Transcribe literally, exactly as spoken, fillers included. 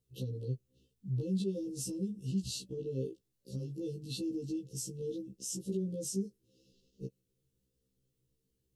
kendine. Bence yani senin hiç böyle kaygı, endişe edeceğin kısımların sıfır olması